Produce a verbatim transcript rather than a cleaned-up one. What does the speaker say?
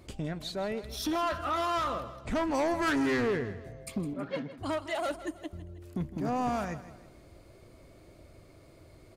campsite? Shut up! Come over here! Okay. Calm down. God